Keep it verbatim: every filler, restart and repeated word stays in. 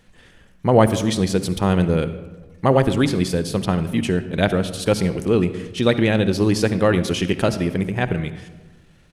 My wife has recently said sometime in the My wife has recently said sometime in the future, and after us discussing it with Lily, she'd like to be added as Lily's second guardian so she'd get custody if anything happened to me.